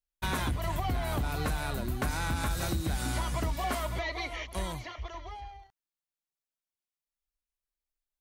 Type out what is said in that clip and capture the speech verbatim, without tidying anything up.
Top of the world. La la la la la la. Top of the world, baby. Uh.